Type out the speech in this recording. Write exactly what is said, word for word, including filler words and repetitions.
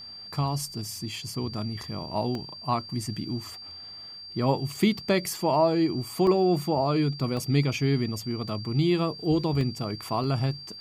Cast. Es ist so, dass ich ja auch angewiesen bin auf, ja, auf Feedbacks von euch, auf Follower von euch. Und da wäre es mega schön, wenn ihr es abonnieren würdet oder wenn es euch gefallen hat,